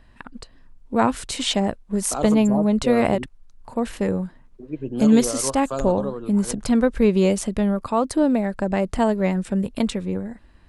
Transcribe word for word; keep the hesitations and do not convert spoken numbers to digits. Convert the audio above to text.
Ralph Touchet was spending winter at Corfu, and Missus Stackpole, in the September previous, had been recalled to America by a telegram from the interviewer.